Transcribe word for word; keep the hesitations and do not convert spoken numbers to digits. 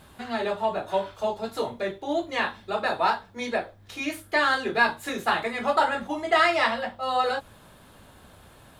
ยังไงแล้วพอแบบเขาเขาเขาสวมไปปุ๊บเนี่ยแล้วแบบว่ามีแบบคิสกันหรือแบบสื่อสารกันยังเพราะตอนนั้นพูดไม่ได้ไงเออแล้ว